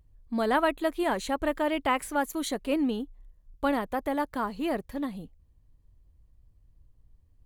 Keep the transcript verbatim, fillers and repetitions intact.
मला वाटलं की अशा प्रकारे टॅक्स वाचवू शकेन मी, पण आता त्याला काही अर्थ नाही.